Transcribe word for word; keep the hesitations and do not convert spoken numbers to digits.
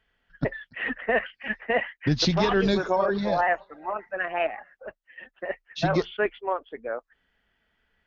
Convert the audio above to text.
Did she get her new car yet? Last a month and a half. That was six months ago.